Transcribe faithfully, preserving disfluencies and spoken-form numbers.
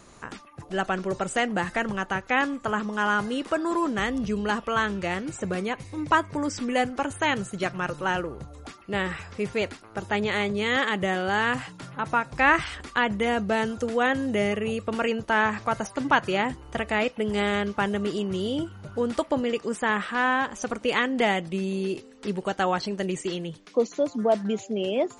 delapan puluh persen bahkan mengatakan telah mengalami penurunan jumlah pelanggan sebanyak empat puluh sembilan persen sejak Maret lalu. Nah, Vivit, pertanyaannya adalah apakah ada bantuan dari pemerintah kota setempat ya terkait dengan pandemi ini untuk pemilik usaha seperti Anda di Ibu Kota Washington D C ini? Khusus buat bisnis,